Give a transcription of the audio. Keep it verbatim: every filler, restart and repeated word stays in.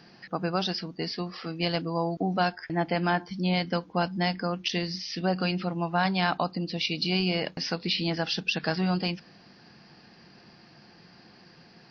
Po wyborze sołtysów wiele było uwag na temat niedokładnego czy złego informowania o tym, co się dzieje. Sołtysi nie zawsze przekazują te informacje.